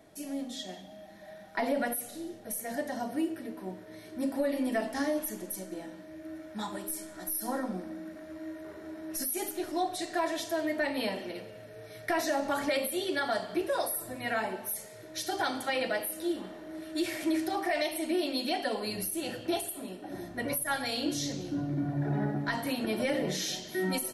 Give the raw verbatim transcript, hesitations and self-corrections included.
зусім іншае. Але бацькі пасля гэтага выкліку ніколі не вяртаюцца да цябе. Мабыць, ад сораму. Суседскі хлопчык кажа, што яны памерлі. Кажа, паглядзі, нават Бітлз паміраюць. Што там твае бацькі? Іх ніхто крамя цябе і не ведаў, і ўсе іх песні напісаныя іншымі. А ты не верыш, не